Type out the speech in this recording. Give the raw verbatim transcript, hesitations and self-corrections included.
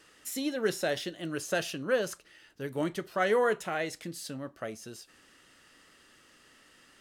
see the recession and recession risk, they're going to prioritize consumer prices.